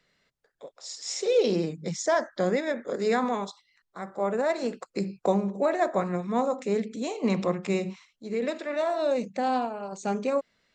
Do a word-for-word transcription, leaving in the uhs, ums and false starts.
Sí, exacto, debe, digamos, acordar y, y concuerda con los modos que él tiene, porque, y del otro lado está Santiago